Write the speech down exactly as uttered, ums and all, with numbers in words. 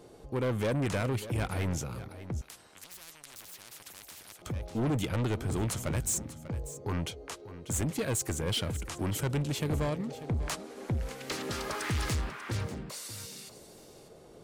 Oder werden wir dadurch eher einsam? Ohne die andere Person zu verletzen? Und sind wir als Gesellschaft unverbindlicher geworden?